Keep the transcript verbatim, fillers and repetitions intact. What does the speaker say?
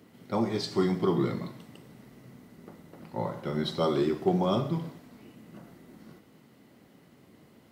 Então esse foi um problema. Ó, então eu instalei o comando.